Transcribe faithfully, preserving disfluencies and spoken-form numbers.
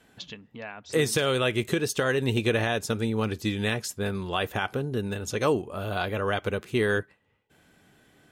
Yeah, absolutely. And so, like, it could have started and he could have had something he wanted to do next. Then life happened. And then it's like, oh, uh, I got to wrap it up here.